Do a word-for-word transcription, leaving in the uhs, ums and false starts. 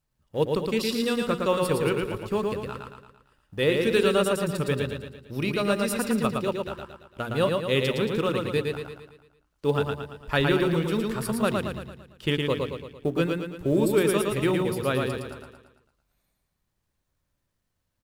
어떻게 십 년 가까운 세월을 버텨왔겠나. 내 휴대전화 사진첩에는 우리 강아지 사진밖에 없다 라며 애정을 드러내게 됐다. 또한 반려동물 중 다섯 마리는 길거리 혹은 보호소에서 데려온 것으로 알려졌다.